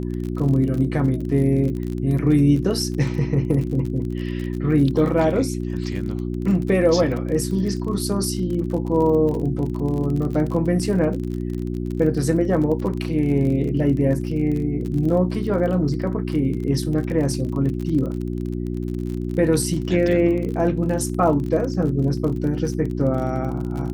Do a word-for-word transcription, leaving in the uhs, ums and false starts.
como irónicamente eh, ruiditos, ruiditos raros. Sí, entiendo. Pero bueno, es un discurso sí un poco, un poco no tan convencional, pero entonces me llamó porque la idea es que no que yo haga la música porque es una creación colectiva, pero sí que dé algunas pautas, algunas pautas respecto a, a,